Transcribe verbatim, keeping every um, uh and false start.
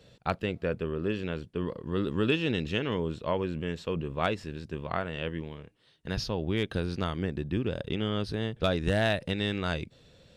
I think that the religion as the re- religion in general has always been so divisive. It's dividing everyone, and that's so weird because it's not meant to do that. You know what I'm saying? Like that, and then like